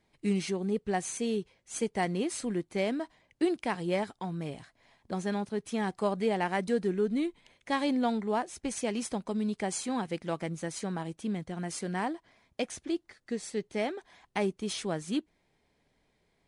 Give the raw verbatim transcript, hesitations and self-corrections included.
Une journée placée cette année sous le thème « Une carrière en mer ». Dans un entretien accordé à la radio de l'ONU, Karine Langlois, spécialiste en communication avec l'Organisation maritime internationale, explique que ce thème a été choisi